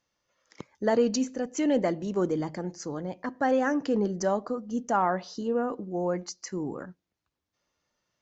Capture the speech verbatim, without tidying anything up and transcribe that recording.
La registrazione dal vivo della canzone appare anche nel gioco Guitar Hero World Tour.